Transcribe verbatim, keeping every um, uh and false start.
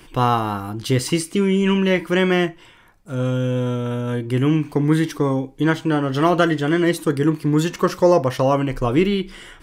Pa jazzisti in umlijek vreme uh, gelum ko muzičko, inače na džanao dali džane na isto gelum ki muzičko škola, baš alavine klaviri,